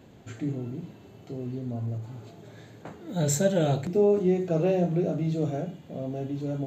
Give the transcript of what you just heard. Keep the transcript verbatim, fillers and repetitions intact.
पुष्टि होगी, तो ये मामला था सर। तो ये कर रहे हैं अभी जो है, मैं भी जो है